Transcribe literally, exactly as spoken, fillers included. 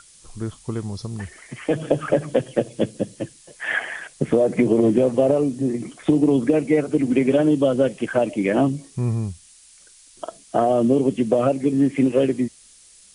थोड़े खुले मौसम में स्वाद की खरोजा बहरहाल सुख रोजगार के तो निगरानी बाजार की खार की गया नूर को बाहर गिर सिनगाड़ी